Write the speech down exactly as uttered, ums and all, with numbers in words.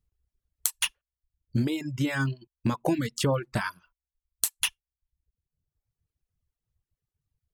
Min dyang ma kome col tar.